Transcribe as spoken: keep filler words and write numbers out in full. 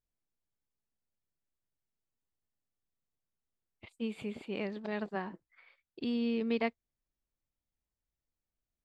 Sí, sí, sí, es verdad. Y mira,